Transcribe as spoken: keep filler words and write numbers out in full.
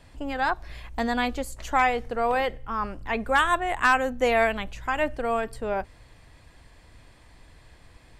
it up, and then I just try to throw it. Um, I grab it out of there and I try to throw it to a